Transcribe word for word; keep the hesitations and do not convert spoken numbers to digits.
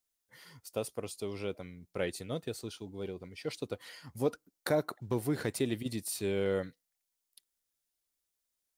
Стас просто уже там про ай ти-Node, я слышал, говорил, там еще что-то. Вот как бы вы хотели видеть э,